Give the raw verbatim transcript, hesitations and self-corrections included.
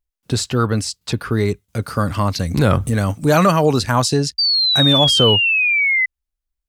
disturbance to create a current haunting. No. You know, we I don't know how old his house is. I mean, also,